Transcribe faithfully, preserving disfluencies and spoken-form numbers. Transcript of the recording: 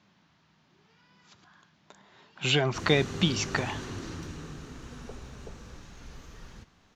женская писька